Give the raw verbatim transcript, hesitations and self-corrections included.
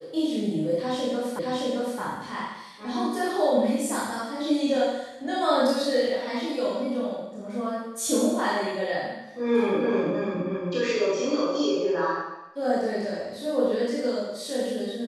一直以为他是一个他是一个反派，然后最后我没想到他是一个那么就是还是有那种怎么说情怀的一个人。嗯嗯嗯嗯，就是有情有义，对吧？对对对，所以我觉得这个设置的真的